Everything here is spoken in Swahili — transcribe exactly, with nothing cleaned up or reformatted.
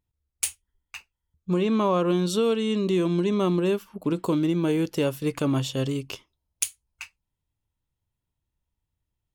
Mlima wa Rwenzori ndio mlima mrefu kuliko milima yote ya Afrika Mashariki.